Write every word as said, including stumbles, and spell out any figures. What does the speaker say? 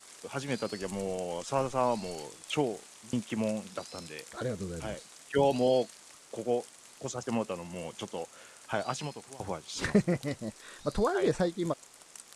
始めた時はもう澤田さんはもう超人気者だったんで、ありがとうございます。はい、今日もここ来させてもらったのもちょっと、はい、足元ふわふわしてます。まあ、とはいえ最近、まあ